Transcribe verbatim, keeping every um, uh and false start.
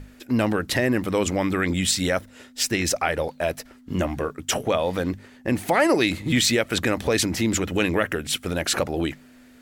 number ten. And for those wondering, U C F stays idle at number twelve. And and finally, U C F is going to play some teams with winning records for the next couple of weeks.